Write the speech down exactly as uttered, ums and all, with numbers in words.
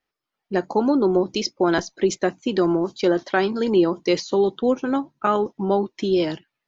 La komunumo disponas pri stacidomo ĉe la trajnlinio de Soloturno al Moutier.